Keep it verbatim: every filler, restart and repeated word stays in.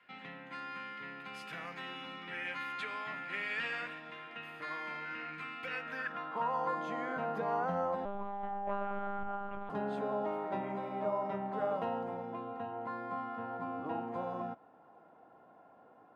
It's time you lift your head from the bed that holds you down. Put your feet on the ground.